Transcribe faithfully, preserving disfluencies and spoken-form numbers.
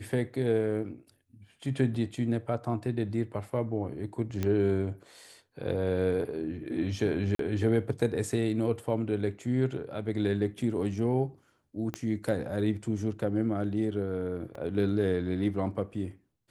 fait que tu te dis, tu n'es pas tenté de dire parfois, bon, écoute, je, euh, je, je, je vais peut-être essayer une autre forme de lecture avec les lectures audio où tu ca- arrives toujours quand même à lire euh, le- le- les livres en papier.